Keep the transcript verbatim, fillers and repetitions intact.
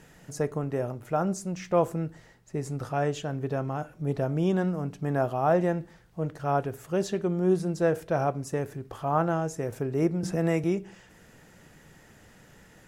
sekundären Pflanzenstoffen. Sie sind reich an Vitaminen und Mineralien und gerade frische Gemüsesäfte haben sehr viel Prana, sehr viel Lebensenergie.